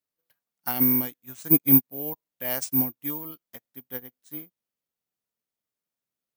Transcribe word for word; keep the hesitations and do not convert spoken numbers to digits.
I'm uh, using import dash module Active Directory.